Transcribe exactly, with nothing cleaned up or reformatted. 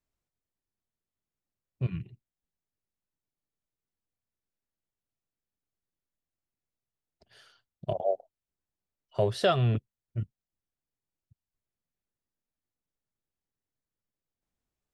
嗯，哦，好像，嗯